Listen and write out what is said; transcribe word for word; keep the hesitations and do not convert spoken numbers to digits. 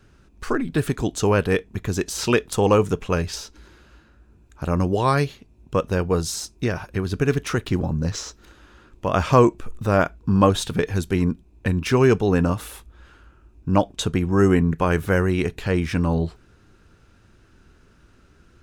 pretty difficult to edit because it slipped all over the place. I don't know why, but there was, yeah, it was a bit of a tricky one, this. But I hope that most of it has been enjoyable enough not to be ruined by very occasional